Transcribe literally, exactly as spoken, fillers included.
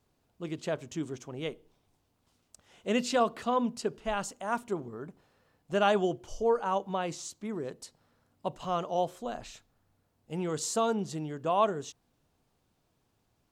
Look at chapter two, verse twenty-eight. And it shall come to pass afterward that I will pour out my spirit upon all flesh, and your sons and your daughters